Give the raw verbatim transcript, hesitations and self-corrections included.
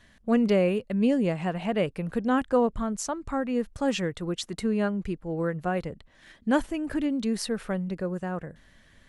One day, Emilia had a headache and could not go upon some party of pleasure to which the two young people were invited. Nothing could induce her friend to go without her.